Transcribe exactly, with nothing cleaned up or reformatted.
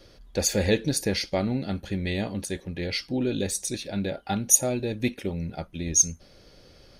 Das Verhältnis der Spannung an Primär- und Sekundärspule lässt sich an der Anzahl der Wicklungen ablesen.